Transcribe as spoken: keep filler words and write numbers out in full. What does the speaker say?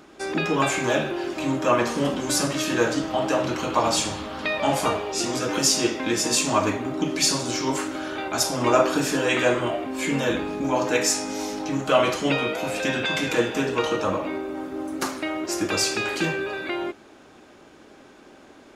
ou pour un funnel qui vous permettront de vous simplifier la vie en termes de préparation. Enfin, si vous appréciez les sessions avec beaucoup de puissance de chauffe, à ce moment-là, préférez également funnel ou vortex qui vous permettront de profiter de toutes les qualités de votre tabac. C'était pas si compliqué.